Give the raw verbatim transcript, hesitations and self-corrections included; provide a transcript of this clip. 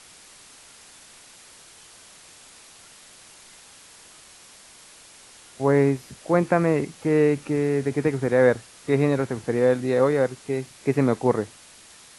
Pues cuéntame qué, qué, de qué te gustaría ver, qué género te gustaría ver el día de hoy, a ver qué, qué se me ocurre.